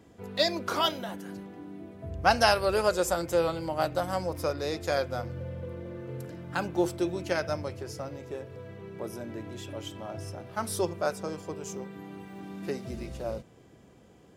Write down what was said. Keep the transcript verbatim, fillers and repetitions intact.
امکان نداره. من درباره حاج حسن تهرانی مقدم هم مطالعه کردم، هم گفتگو کردم با کسانی که با زندگیش آشنا هستن، هم صحبت‌های خودش رو پیگیری کرد.